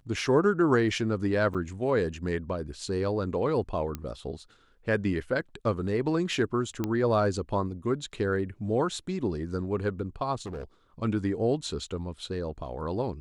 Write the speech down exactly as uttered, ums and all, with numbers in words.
The shorter duration of the average voyage made by the sail and oil-powered vessels had the effect of enabling shippers to realize upon the goods carried more speedily than would have been possible under the old system of sail power alone.